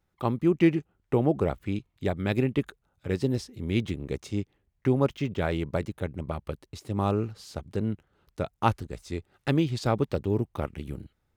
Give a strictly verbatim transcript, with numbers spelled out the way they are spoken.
Computed tomography یا میگنِٹک resonance imaging گژھِ ٹیومرٕچ جایہِ بَدِ کڑنہٕ باپتھ استعمال سپدٕنۍ تہٕ اتھ گژھِ اَمی حسابہٕ تدورُک کرنہٕ یُن۔